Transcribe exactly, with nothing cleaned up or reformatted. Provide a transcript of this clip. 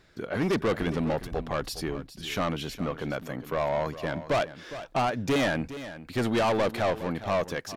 I think they broke it into multiple parts too. Sean is just milking that thing for all, all he can. But uh, Dan, because we all love California politics,